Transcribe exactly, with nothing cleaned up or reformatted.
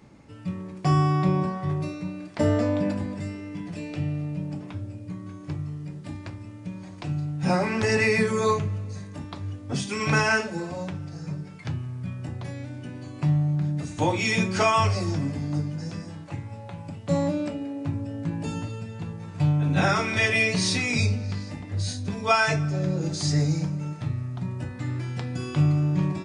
How many roads must a man walk down before you call him a man? And how many seas must the white dove sail